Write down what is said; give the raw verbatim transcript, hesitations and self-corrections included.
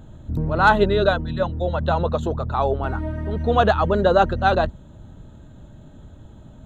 wallahi naira miliyan goma ta maka so ka kawo mana in kuma da abin da zaka ƙara